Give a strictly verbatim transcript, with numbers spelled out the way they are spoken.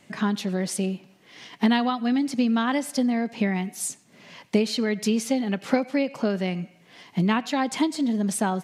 controversy. And I want women to be modest in their appearance. They should wear decent and appropriate clothing and not draw attention to themselves